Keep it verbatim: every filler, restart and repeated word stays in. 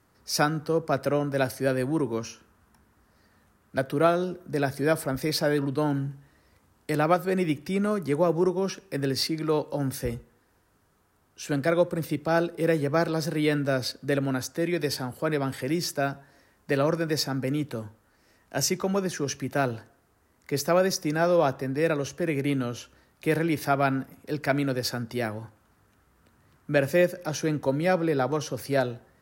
santo patrón de la ciudad de Burgos. Natural de la ciudad francesa de Loudun, el abad benedictino llegó a Burgos en el siglo once. Su encargo principal era llevar las riendas del monasterio de San Juan Evangelista de la Orden de San Benito, así como de su hospital, que estaba destinado a atender a los peregrinos que realizaban el Camino de Santiago. Merced a su encomiable labor social